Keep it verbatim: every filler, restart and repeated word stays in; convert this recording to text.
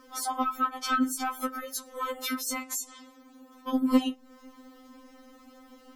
Also walk on the town and stuff for grades one through six. Only